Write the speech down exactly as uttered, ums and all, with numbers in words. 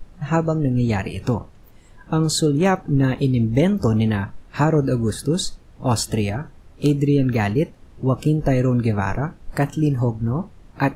habang nangyayari ito. Ang sulyap na inimbento ni na Harold Augustus, Austria, Adrian Galit, Joaquin Tyrone Guevara, Kathleen Hogno, at